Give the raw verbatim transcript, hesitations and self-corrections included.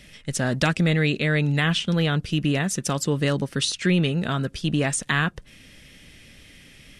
It's a documentary airing nationally on P B S. It's also available for streaming on the P B S app.